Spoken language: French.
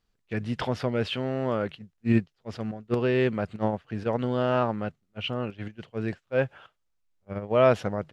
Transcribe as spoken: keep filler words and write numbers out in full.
qui a dix transformations, euh, qui se transforme en doré, maintenant en freezer noir, mat- machin. J'ai vu deux, trois extraits. Euh, voilà, ça m'intéresse.